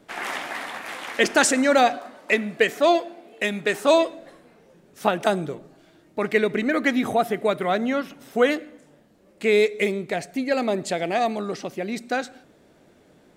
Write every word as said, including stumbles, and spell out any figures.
Esta señora empezó, empezó faltando, porque lo primero que dijo hace cuatro años fue que en Castilla-La Mancha ganábamos los socialistas